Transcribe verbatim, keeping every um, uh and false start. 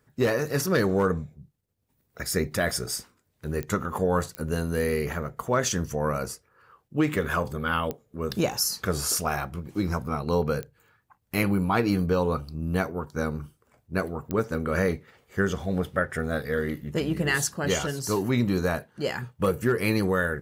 Yeah, if somebody were to, like, say, Texas, and they took a course, and then they have a question for us, we can help them out with, yes, because of SLAB, we can help them out a little bit, and we might even be able to network them, network with them. Go, hey, here's a home inspector in that area you that can you use. Can ask questions. Yeah, so we can do that. Yeah, but if you're anywhere